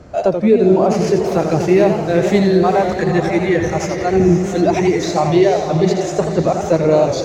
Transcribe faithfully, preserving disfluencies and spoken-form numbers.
تطوير المؤسسات الثقافية في المناطق الداخلية خاصة في الأحياء الشعبية باش تستقطب أكثر